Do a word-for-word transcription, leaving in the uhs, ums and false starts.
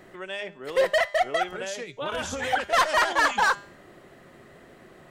Renee? Really? Really, Renee? What is she? What is she?